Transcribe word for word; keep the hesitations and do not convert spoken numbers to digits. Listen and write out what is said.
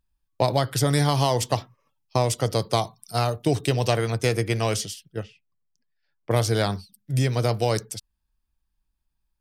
Va- vaikka se on ihan hauska, hauska tota, äh, tuhkimotarina tietenkin noissa, jos Brasilian Guimata voittaisi.